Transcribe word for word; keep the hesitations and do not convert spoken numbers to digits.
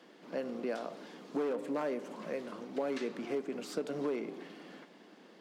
and their way of life and why they behave in a certain way.